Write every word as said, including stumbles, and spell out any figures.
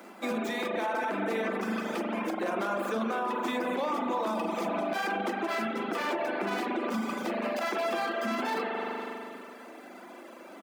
E o de caráter internacional de Fórmula um.